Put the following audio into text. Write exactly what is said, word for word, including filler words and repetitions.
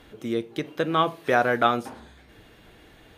कितना प्यारा डांस